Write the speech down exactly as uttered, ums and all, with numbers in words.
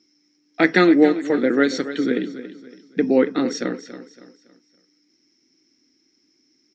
"I can't walk for the rest of today," the boy answered.